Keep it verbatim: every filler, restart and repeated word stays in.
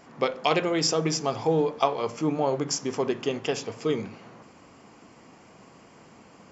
but ordinary Saudis must hold out a few more weeks before they can catch the film.